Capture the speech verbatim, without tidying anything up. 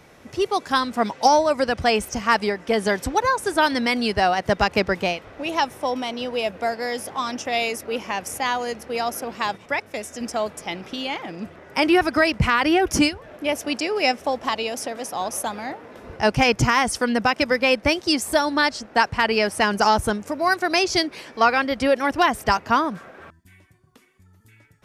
People come from all over the place to have your gizzards. What else is on the menu, though, at the Bucket Brigade? We have full menu. We have burgers, entrees, we have salads. We also have breakfast until ten p m And you have a great patio, too? Yes, we do. We have full patio service all summer. Okay, Tess from the Bucket Brigade, thank you so much. That patio sounds awesome. For more information, log on to do it northwest dot com.